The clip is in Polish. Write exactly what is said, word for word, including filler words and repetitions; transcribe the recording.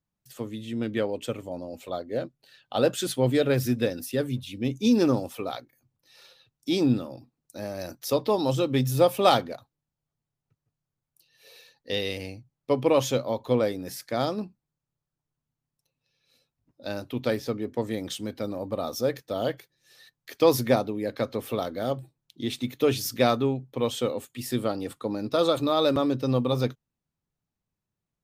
widzimy biało-czerwoną flagę, ale przy słowie rezydencja widzimy inną flagę. Inną. Co to może być za flaga? Poproszę o kolejny skan. Tutaj sobie powiększmy ten obrazek, tak? Kto zgadł, jaka to flaga? Jeśli ktoś zgadł, proszę o wpisywanie w komentarzach, no ale mamy ten obrazek